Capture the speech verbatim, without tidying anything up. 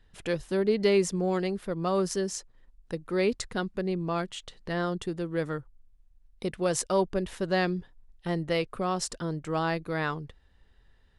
After thirty days' mourning for Moses, the great company marched down to the river. It was opened for them, and they crossed on dry ground.